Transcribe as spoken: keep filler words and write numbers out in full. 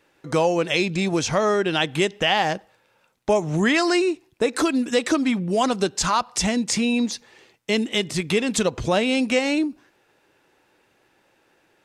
ago and A D was hurt, and I get that. But really, they couldn't they couldn't be one of the top ten teams in, in to get into the play-in game?